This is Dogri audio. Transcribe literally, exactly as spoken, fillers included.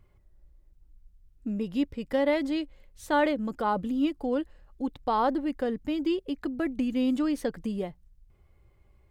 मिगी फिकर ऐ जे साढ़े मकाबलियें कोल उत्पाद विकल्पें दी इक बड्डी रेंज होई सकदी ऐ।